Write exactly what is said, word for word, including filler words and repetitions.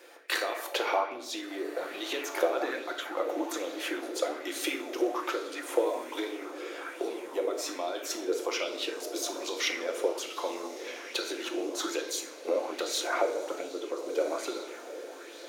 Kraft haben Sie äh, nicht jetzt gerade akut, sondern wie viel sozusagen Effektdruck können Sie vorbringen, um Ihr Maximalziel, das wahrscheinlich jetzt bis zum Asowschen Meer vorzukommen, tatsächlich umzusetzen. Ja, und das hat auf der einen Seite was mit der Masse